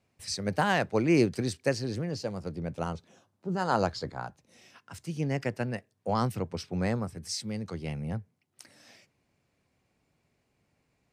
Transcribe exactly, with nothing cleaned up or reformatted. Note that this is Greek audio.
Σε μετά πολύ, τρεις-τέσσερις μήνες έμαθα ότι είμαι τρανς, που δεν άλλαξε κάτι. Αυτή η γυναίκα ήταν ο άνθρωπος που με έμαθε τι σημαίνει οικογένεια.